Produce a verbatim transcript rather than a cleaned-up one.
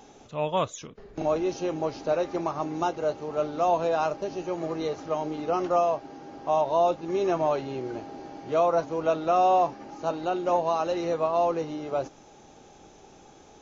تا آغاز شد. نمایش مشترک محمد رسول الله ارتش جمهوری اسلامی ایران را آغاز می نماییم. یا رسول الله صلی الله علیه و آله و